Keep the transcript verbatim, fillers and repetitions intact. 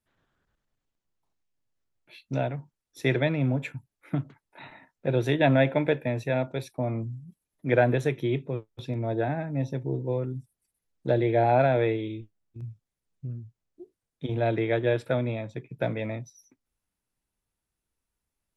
Claro, sirven y mucho. Pero sí, ya no hay competencia pues con grandes equipos, sino allá en ese fútbol, la Liga Árabe y, y la Liga ya estadounidense que también es